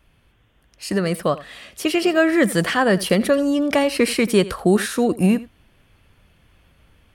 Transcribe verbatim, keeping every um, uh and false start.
是的，没错。其实这个日子它的全称应该是世界图书与